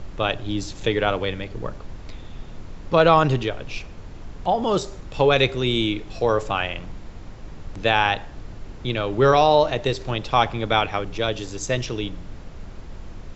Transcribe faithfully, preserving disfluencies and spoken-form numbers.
but he's figured out a way to make it work. But on to Judge. Almost poetically horrifying that, you know, we're all at this point talking about how Judge is essentially